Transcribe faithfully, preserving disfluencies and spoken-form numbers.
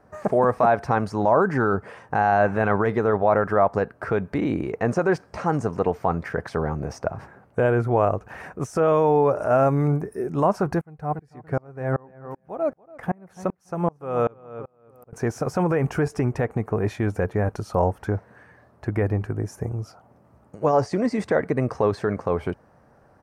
four or five times larger uh, than a regular water droplet could be. And so there's tons of little fun tricks around this stuff. That is wild. So um, lots of different topics you cover there. What are kind of some, some of the, let's say, some of the interesting technical issues that you had to solve to to get into these things? Well, as soon as you start getting closer and closer